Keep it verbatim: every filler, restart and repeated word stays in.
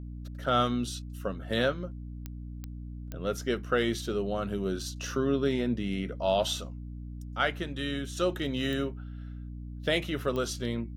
comes from him. And let's give praise to the one who is truly indeed awesome. I can do, so can you. Thank you for listening.